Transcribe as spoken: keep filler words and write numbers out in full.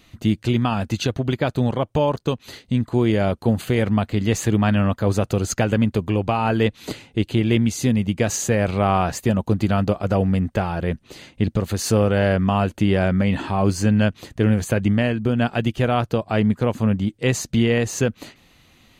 climatici, ha pubblicato un rapporto in cui uh, conferma che gli esseri umani hanno causato il riscaldamento globale e che le emissioni di gas serra stiano continuando ad aumentare. Il professore Malte uh, Meinhausen dell'Università di Melbourne ha dichiarato ai microfoni di S B S